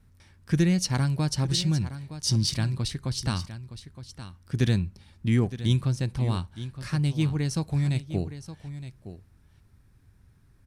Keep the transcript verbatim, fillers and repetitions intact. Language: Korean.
그들의 자랑과 자부심은 진실한 것일 것이다. 그들은 뉴욕 링컨 센터와 카네기 홀에서 공연했고